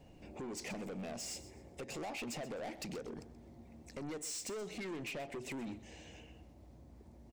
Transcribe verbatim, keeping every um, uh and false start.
who was kind of a mess. The Colossians had their act together. And yet still here in chapter three,